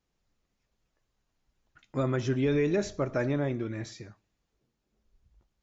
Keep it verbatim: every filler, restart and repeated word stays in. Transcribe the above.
La majoria d'elles pertanyen a Indonèsia.